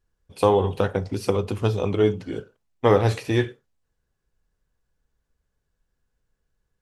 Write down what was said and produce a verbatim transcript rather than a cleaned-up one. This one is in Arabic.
تصور وبتاع، كانت لسه بقى تليفونات الاندرويد ما بقالهاش كتير.